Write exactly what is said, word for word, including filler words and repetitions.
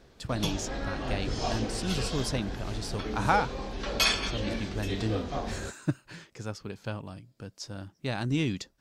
twenties that game, and as soon as I saw the same pit, I just thought, aha! Someone's been playing Doom. Because that's what it felt like. But uh, yeah, and the Ood.